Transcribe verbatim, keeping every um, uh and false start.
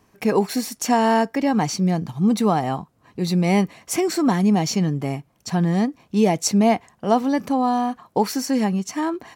이렇게 옥수수차 끓여 마시면 너무 좋아요. 요즘엔 생수 많이 마시는데 저는 이 아침에 러브레터와 옥수수 향이 참